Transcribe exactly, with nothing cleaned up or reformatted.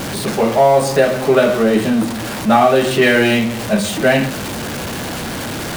support all STEP collaborations, knowledge sharing, and strength